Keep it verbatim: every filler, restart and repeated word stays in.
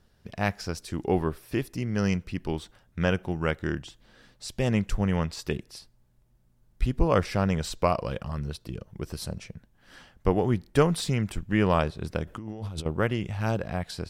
access to over fifty million people's medical records spanning twenty-one states. People are shining a spotlight on this deal with Ascension. But what we don't seem to realize is that Google has already had access